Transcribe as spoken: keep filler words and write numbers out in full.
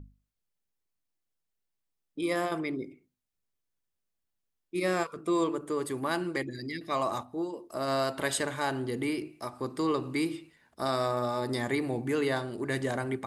Iya, mini. Iya, betul, betul. Cuman bedanya kalau aku eh, treasure hunt. Jadi aku tuh lebih eh, nyari mobil yang udah jarang dipakai.